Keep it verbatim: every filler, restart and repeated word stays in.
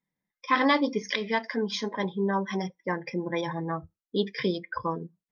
Cernedd i disgrifiad Comisiwn Brenhinol Henebion Cymru ohono, Hyd Crug Crwn.